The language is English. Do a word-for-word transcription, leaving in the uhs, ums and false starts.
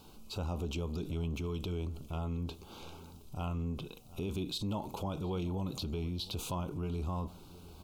to have a job that you enjoy doing, and and if it's not quite the way you want it to be, is to fight really hard